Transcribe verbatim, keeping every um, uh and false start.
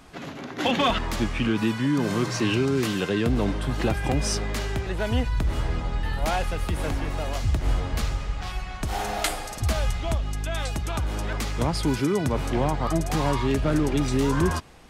Enfin. Depuis le début, on veut que ces jeux ils rayonnent dans toute la France. Les amis. Ouais, ça suit, ça suit, ça va. Grâce au jeu, on va pouvoir encourager, valoriser, motiver.